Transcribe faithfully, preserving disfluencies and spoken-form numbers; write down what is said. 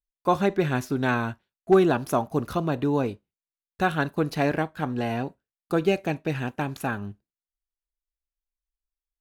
ก็ให้ไปหาสุนาห้วยหลำสองคนเข้ามาด้วยทหารคนใช้รับคำแล้วก็แยกกันไปหาตามสั่ง